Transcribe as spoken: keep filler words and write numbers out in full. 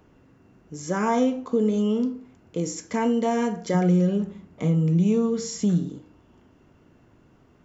Zai Kuning Iskandar Jalil and Liu Si